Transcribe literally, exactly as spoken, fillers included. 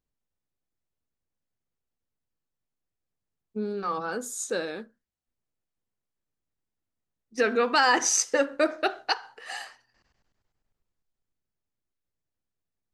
Nossa, jogou baixo.